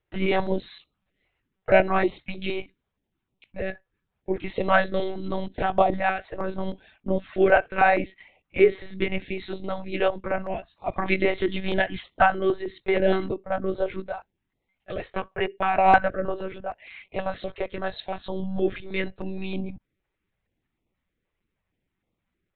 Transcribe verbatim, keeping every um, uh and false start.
teríamos para nós pedir, né? Porque se nós não, não trabalhar, se nós não, não for atrás, esses benefícios não virão para nós. A providência divina está nos esperando para nos ajudar. Ela está preparada para nos ajudar. Ela só quer que nós façamos um movimento mínimo.